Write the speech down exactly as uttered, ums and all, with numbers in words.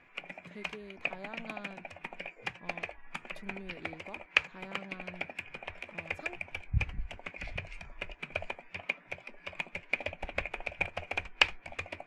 되게 다양한 어, 종류의 일과 다양한 어, 상